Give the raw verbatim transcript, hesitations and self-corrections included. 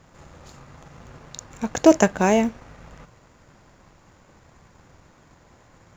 а кто такая